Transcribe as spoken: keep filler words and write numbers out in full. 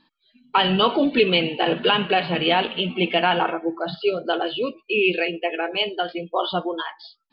El no compliment del pla empresarial implicarà la revocació de l'ajut i reintegrament dels imports abonats.